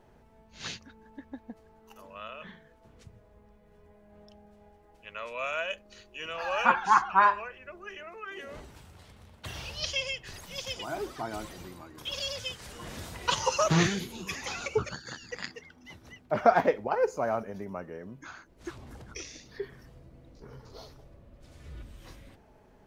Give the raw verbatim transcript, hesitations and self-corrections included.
You know what? You know what? You know what? You know what? You know what? You know what? You know what? Why is Kayaka being my game? Hey, why is Sion ending my game?